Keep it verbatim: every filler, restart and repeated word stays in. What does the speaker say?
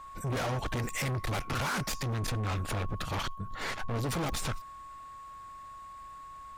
wenn wir auch den n-quadrat-dimensionalen Fall betrachten. Aber so viel Abstrakt